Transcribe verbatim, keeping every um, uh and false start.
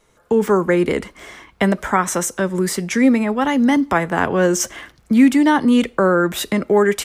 overrated in the process of lucid dreaming. And what I meant by that was you do not need herbs in order to